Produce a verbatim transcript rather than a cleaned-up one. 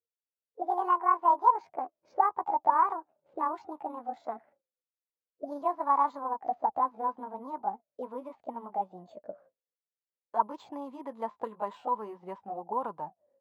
Зеленоглазая девушка шла по тротуару с наушниками в ушах. Ее завораживала красота звездного неба и вывески на магазинчиках. Обычные виды для столь большого и известного города